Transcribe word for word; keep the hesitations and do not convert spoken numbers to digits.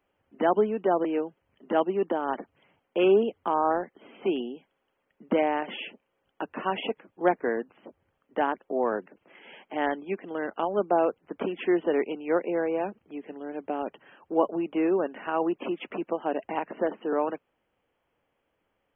w w w dot a r c dash akashic records dot org. And you can learn all about the teachers that are in your area. You can learn about what we do and how we teach people how to access their own